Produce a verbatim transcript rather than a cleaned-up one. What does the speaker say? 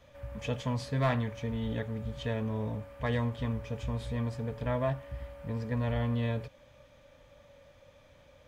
przetrząsywaniu, czyli jak widzicie, no pająkiem przetrząsujemy sobie trawę, więc generalnie